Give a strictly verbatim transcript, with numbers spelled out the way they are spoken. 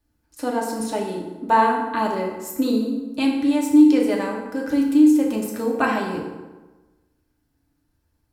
सरासनस्रायै बा आरो स्नि एमपिएसनि गेजेराव गोख्रैथि सेटिंसखौ बाहायो।